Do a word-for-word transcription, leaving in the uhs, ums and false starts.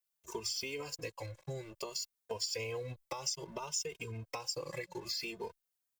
recursivas de conjuntos posee un paso base y un paso recursivo.